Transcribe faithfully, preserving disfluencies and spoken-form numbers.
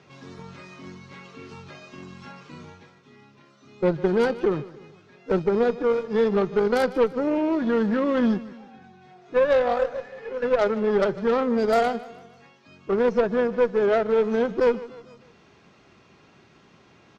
Los penachos, los penachos, y los penachos, uy, uy, uy, qué admiración me da con esa gente que da realmente